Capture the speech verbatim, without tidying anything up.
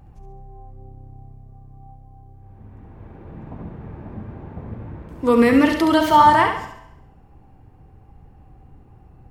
Wo müssen wir durchfahren?